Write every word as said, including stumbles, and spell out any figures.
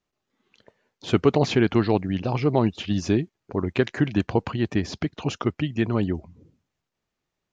Ce potentiel est aujourd'hui largement utilisé pour le calcul des propriétés spectroscopiques des noyaux.